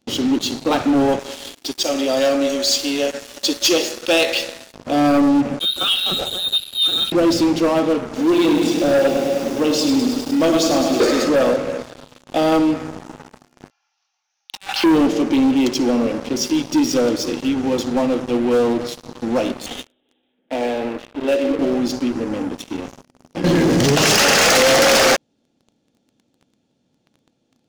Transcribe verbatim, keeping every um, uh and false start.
from Richard Blackmore to Tony Iommi, who's here, to Jeff Beck, um, racing driver, brilliant uh, racing motorcyclist as well. Um, thank you all for being here to honour him, because he deserves it. He was one of the world's greats, and let him always be remembered here.